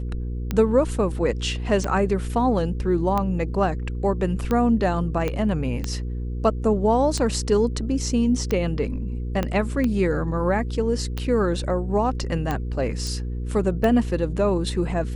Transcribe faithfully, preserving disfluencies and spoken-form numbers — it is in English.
the roof of which has either fallen through long neglect or been thrown down by enemies, but the walls are still to be seen standing, and every year miraculous cures are wrought in that place for the benefit of those who have